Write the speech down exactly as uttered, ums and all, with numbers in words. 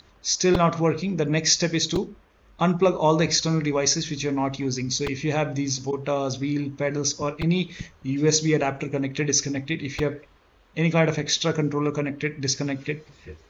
still not working, the next step is to unplug all the external devices which you're not using. So if you have these Votas, wheel, pedals, or any U S B adapter connected, disconnected. If you have any kind of extra controller connected, disconnected.